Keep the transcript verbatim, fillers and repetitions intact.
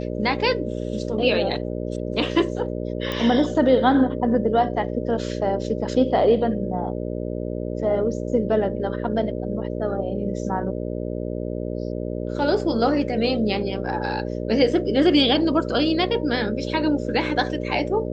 نكد مش طبيعي يعني. هما لسه بيغنوا لحد دلوقتي على فكرة في في كافيه تقريبا في وسط البلد، لو حابة نبقى نروح سوا يعني نسمع له. خلاص والله تمام يعني. بقى بس لازم يغنوا برضو اي نكد، ما مفيش حاجه مفرحه دخلت حياتهم.